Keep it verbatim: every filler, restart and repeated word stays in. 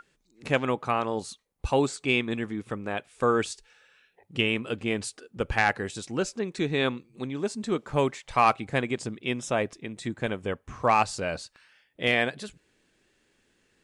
Kevin O'Connell's post-game interview from that first game against the Packers. Just listening to him, when you listen to a coach talk, you kind of get some insights into kind of their process. And just